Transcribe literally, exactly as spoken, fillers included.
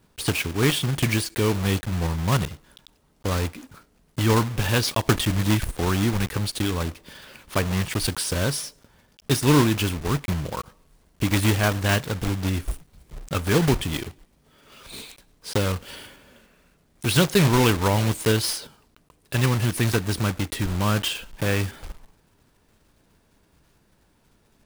situation to just go make more money. Like, your best opportunity for you when it comes to, like, financial success is literally just working more, because you have that ability available to you. So, there's nothing really wrong with this. Anyone who thinks that this might be too much, hey,